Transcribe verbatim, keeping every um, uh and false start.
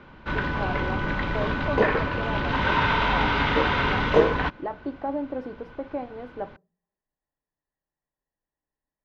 La picas en trocitos pequeños, la